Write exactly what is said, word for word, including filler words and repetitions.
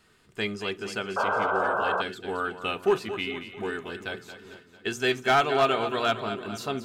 things like the seven C P Warrior of Latex or the four C P Warrior of Latex is they've got a lot of overlap on, in some